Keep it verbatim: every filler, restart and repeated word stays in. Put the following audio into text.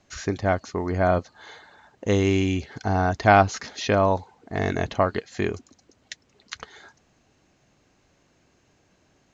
syntax where we have a uh, task shell and a target foo.